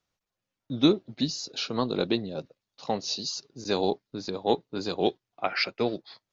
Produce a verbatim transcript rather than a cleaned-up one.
deux BIS chemin de la Baignade, trente-six, zéro zéro zéro à Châteauroux